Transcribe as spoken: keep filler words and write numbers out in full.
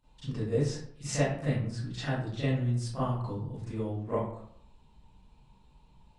Into this, he set things which had the genuine sparkle of the old rock.